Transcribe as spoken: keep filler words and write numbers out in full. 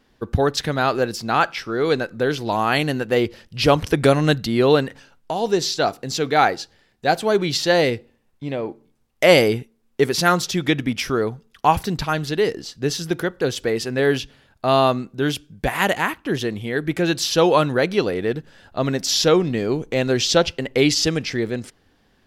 reports come out that it's not true and that there's lying and that they jumped the gun on a deal and all this stuff. And so, guys, that's why we say, you know, A, if it sounds too good to be true, oftentimes it is. This is the crypto space, and there's um, there's bad actors in here because it's so unregulated um, and it's so new, and there's such an asymmetry of information.